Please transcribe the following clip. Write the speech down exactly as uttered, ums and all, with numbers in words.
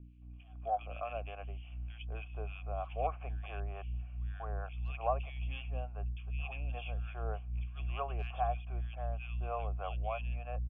form the unidentity. There's this uh, morphing period where there's a lot of confusion. The, the tween isn't sure if he's really attached to his parents still as that one unit,